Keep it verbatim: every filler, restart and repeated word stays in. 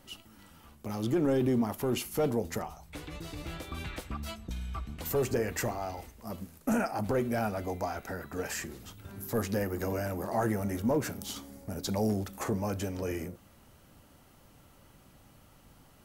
But I was getting ready to do my first federal trial. The first day of trial, I, I break down and I go buy a pair of dress shoes. First day we go in and we're arguing these motions. And it's an old curmudgeonly